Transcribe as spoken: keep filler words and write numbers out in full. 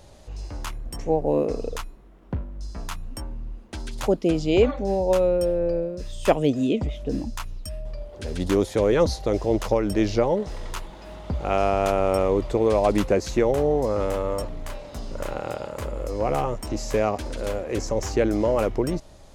pour euh, protéger, pour euh, surveiller justement. La vidéosurveillance, c'est un contrôle des gens euh, autour de leur habitation, euh, euh, voilà, qui sert euh, essentiellement à la police.